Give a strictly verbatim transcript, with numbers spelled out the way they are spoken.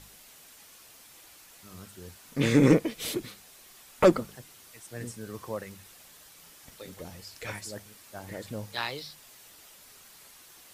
Oh, that's weird. Oh god. It's minutes into the recording. Wait, guys. Guys. Guys, no. Guys.